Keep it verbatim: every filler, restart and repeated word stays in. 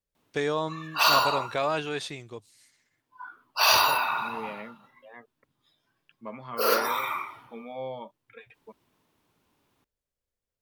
Peón, no, perdón, caballo E cinco. Muy bien. Vamos a ver cómo responde.